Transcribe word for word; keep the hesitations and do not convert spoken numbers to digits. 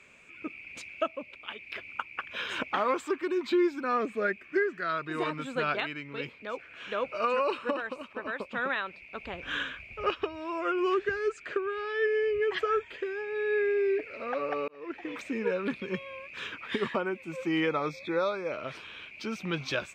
Oh my god. I was looking at cheese and I was like, there's gotta be Zach one that's not like, yep, eating wait, me. Nope, nope. Oh. Reverse, reverse, turn around. Okay. Oh, our little guy's crying. It's okay. Oh, we've seen everything we wanted to see in Australia. Just majestic.